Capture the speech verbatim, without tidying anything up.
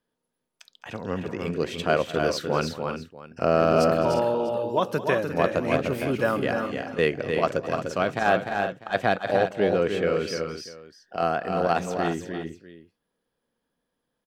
I don't remember the English, English title for this one. one. Uh, it's called Wataten. Wataten. Angel Flew Down. Yeah, down. yeah. There you go. Wataten. So I've had, had, I've had all three of those shows uh, in the last three.